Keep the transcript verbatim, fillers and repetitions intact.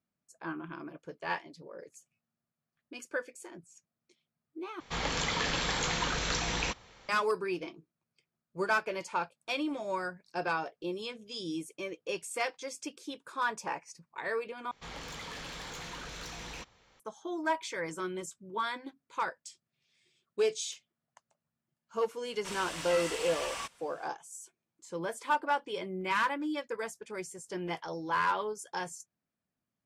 So I don't know how I'm going to put that into words. Makes perfect sense. Now, now we're breathing. We're not going to talk anymore about any of these, in, except just to keep context. Why are we doing all this? The whole lecture is on this one part, which hopefully does not bode ill for us. So let's talk about the anatomy of the respiratory system that allows us